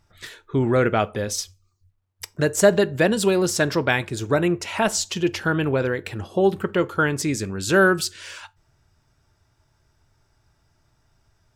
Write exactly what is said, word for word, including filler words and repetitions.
who wrote about this, that said that Venezuela's central bank is running tests to determine whether it can hold cryptocurrencies in reserves